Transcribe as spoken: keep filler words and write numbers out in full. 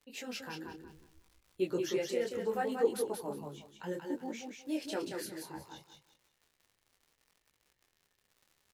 i książkami. Jego przyjaciele próbowali go uspokoić, ale Kubuś nie chciał ich słuchać.